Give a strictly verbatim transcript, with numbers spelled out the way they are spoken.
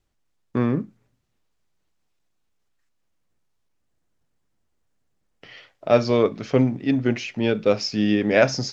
Mhm. Also von ihnen wünsche ich mir, dass sie mir erstens